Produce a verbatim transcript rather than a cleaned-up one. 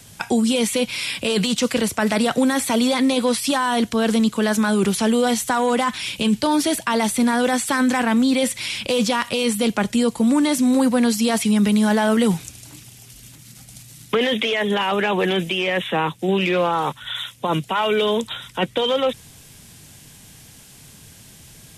hubiese eh, dicho que respaldaría una salida negociada del poder de Nicolás Maduro. Saludo a esta hora entonces a la senadora Sandra Ramírez. Ella es del Partido Comunes. Muy buenos días y bienvenido a la W. Buenos días, Laura. Buenos días a Julio, a Juan Pablo, a todos los